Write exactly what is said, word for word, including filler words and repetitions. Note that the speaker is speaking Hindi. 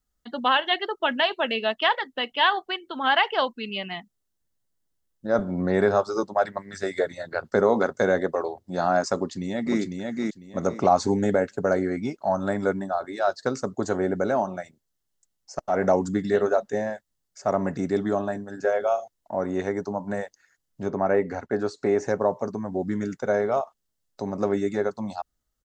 तो बाहर जाके तो पढ़ना ही पड़ेगा। क्या लगता है, क्या ओपिन तुम्हारा क्या ओपिनियन है? यार मेरे हिसाब से तो तुम्हारी मम्मी सही कह रही है, घर पे रहो, घर पे रह के पढ़ो। यहाँ ऐसा कुछ नहीं है कि मतलब क्लासरूम में ही बैठ के पढ़ाई होगी। ऑनलाइन लर्निंग आ गई है आजकल, सब कुछ अवेलेबल है ऑनलाइन। सारे डाउट्स भी क्लियर हो जाते हैं, सारा मटेरियल भी ऑनलाइन मिल जाएगा। और ये है कि तुम अपने जो तुम्हारा एक घर पे जो स्पेस है प्रॉपर, तुम्हें वो भी मिलते रहेगा। तो मतलब वही है कि अगर तुम यहाँ